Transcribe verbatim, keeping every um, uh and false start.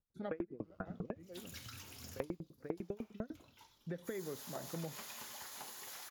Es una película. ¿Ah? ¿eh? Fablesman. The Fablesman, como